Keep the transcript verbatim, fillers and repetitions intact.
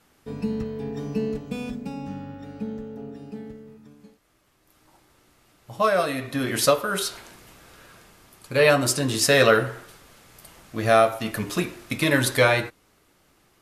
Ahoy all you do-it-yourselfers! Today on The Stingy Sailor we have the complete beginner's guide